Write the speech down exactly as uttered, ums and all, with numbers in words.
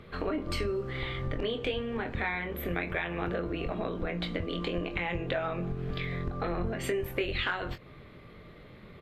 Went to the meeting. My parents and my grandmother, we all went to the meeting, and um, uh, since they have